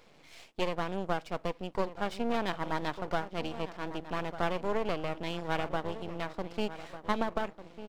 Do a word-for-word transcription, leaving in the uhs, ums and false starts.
Երևանում վարչապետ Նիկոլ Փաշինյանը համանախագահների հետ հանդիպմանը կարևորել է Լեռնային Ղարաբաղի հիմնախնդրի համաբար